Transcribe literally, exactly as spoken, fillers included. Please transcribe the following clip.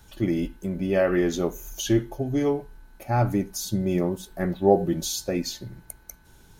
in the areas of Circleville, Kavitz Mills and Robbins Station.